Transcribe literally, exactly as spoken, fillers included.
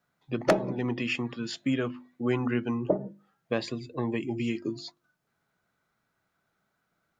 They bring limitations to the speed of wind-driven vessels and vehicles.